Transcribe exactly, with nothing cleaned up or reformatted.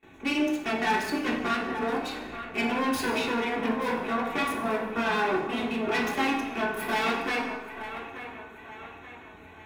Things that are super fun to watch, and also show you the whole process of uh, building websites from start